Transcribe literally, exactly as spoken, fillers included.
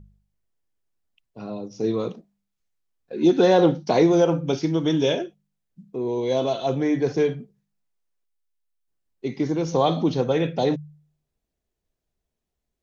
हाँ सही बात। ये तो यार टाइम अगर मशीन में मिल जाए तो यार आदमी जैसे, एक किसी ने सवाल पूछा था कि टाइम,